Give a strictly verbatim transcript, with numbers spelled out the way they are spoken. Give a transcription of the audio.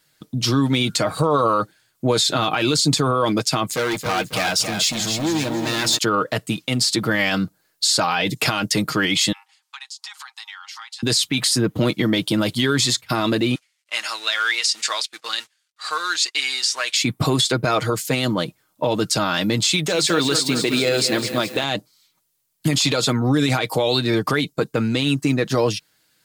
drew me to her was uh, I listened to her on the Tom Ferry podcast, and she's really a master at the Instagram side, content creation, but it's different than yours, right? So this speaks to the point you're making. Like yours is comedy and hilarious and draws people in. Hers is like she posts about her family all the time, and she does she her does listing her videos, videos and everything like that. And she does them really high quality. They're great. But the main thing that draws